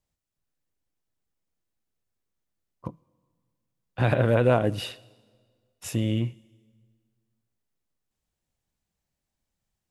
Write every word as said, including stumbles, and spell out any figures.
É verdade. Sim.